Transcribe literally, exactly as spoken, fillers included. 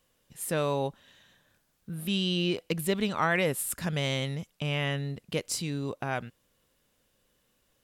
So the exhibiting artists come in and get to um,